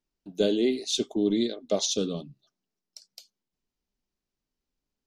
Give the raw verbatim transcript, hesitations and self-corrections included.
d'aller secourir Barcelone.